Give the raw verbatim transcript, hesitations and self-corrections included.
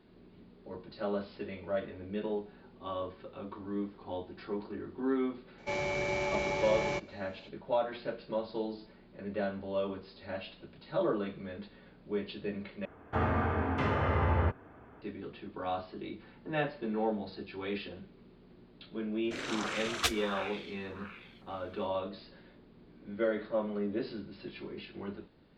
or patella sitting right in the middle of a groove called the trochlear groove. Up above it's attached to the quadriceps muscles, and then down below it's attached to the patellar ligament, which then connects tibial tuberosity, and that's the normal situation. When we see M C L in uh, dogs, very commonly this is the situation where the